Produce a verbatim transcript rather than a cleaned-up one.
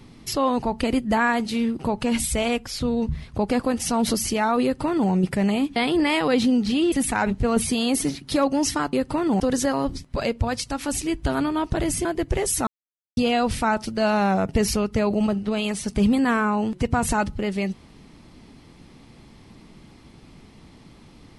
Só qualquer idade, qualquer sexo, qualquer condição social e econômica, né? Tem, né, hoje em dia, se sabe pela ciência que alguns fatores econômicos ela pode estar facilitando não aparecer uma depressão. Que é o fato da pessoa ter alguma doença terminal, ter passado por evento